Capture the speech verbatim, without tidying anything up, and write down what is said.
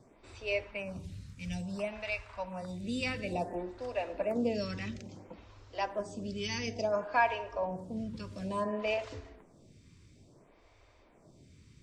siete de noviembre como el Día de la Cultura Emprendedora, la posibilidad de trabajar en conjunto con Ander